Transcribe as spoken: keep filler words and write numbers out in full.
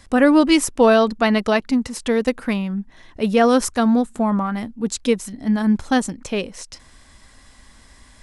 Butter will be spoiled by neglecting to stir the cream. A yellow scum will form on it, which gives it an unpleasant taste.